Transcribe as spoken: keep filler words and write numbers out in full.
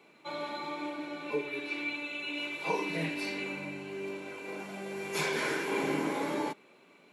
Hold it. Hold it.